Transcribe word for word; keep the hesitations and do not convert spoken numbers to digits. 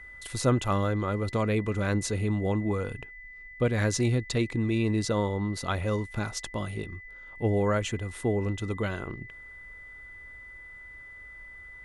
For some time I was not able to answer him one word, but as he had taken me in his arms I held fast by him, or I should have fallen to the ground.